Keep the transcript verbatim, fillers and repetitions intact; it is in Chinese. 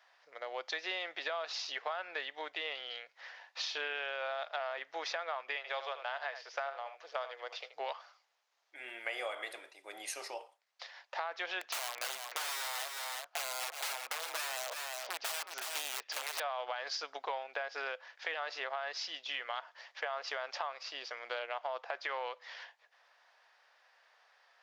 什么的。我最近比较喜欢的一部电影是呃一部香港电影叫做《南海十三郎》，不知道你有没有听过？嗯，没有，没怎么听过，你说说。它就是讲的一个呃广东的富家子弟，从小玩世不恭，但是非常喜欢戏剧嘛，非常喜欢唱戏什么的，然后他就